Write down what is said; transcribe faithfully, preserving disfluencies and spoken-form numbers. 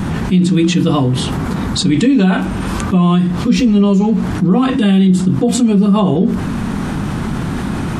into each of the holes. So we do that by pushing the nozzle right down into the bottom of the hole